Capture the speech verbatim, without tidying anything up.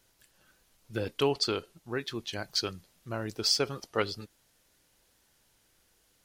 Their daughter, Rachel Jackson, married the seventh President.